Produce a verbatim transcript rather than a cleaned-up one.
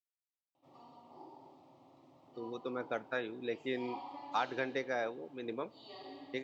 तो वो तो मैं करता ही हूँ, लेकिन आठ घंटे का है वो मिनिमम, ठीक